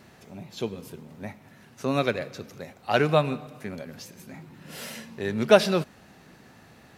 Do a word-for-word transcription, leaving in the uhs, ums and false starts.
ね、処分するものね。その中でちょっとね、アルバムっていうのがありましてですね、えー、昔の